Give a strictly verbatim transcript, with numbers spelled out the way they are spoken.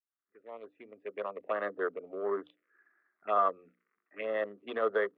as long as humans have been on the planet, there have been wars. Um, and, you know, the